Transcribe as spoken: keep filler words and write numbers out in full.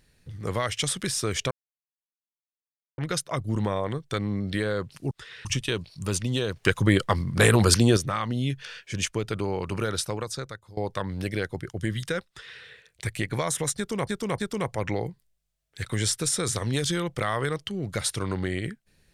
Váš časopis Stammgast a Gurmán, ten je určitě ve Zlíně, jakoby, a nejenom ve Zlíně známý, že když pojete do dobré restaurace, tak ho tam někde jakoby objevíte. Tak jak vás vlastně to, to, to napadlo, jakože jste se zaměřil právě na tu gastronomii,